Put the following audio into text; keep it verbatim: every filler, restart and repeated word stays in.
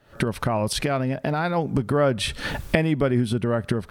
of college scouting, and I don't begrudge anybody who's a director of